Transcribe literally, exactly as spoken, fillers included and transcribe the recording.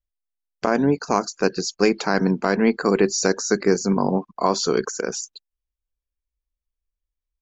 Binary clocks that display time in binary-coded sexagesimal also exist.